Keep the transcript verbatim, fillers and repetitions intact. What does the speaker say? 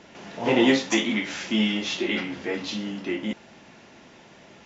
Oh. And they use they eat with fish, they eat with veggie, they eat